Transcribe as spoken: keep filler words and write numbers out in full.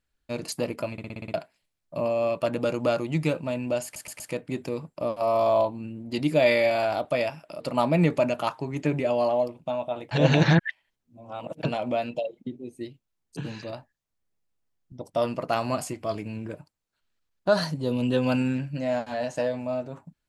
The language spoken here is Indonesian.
mayoritas dari kami uh, pada baru-baru juga main basket gitu. Um, jadi kayak apa ya, turnamen ya pada kaku gitu di awal-awal pertama kali ketemu. Nah, kena bantai gitu sih, sumpah. Untuk tahun pertama sih paling enggak. Ah, zaman-zamannya S M A tuh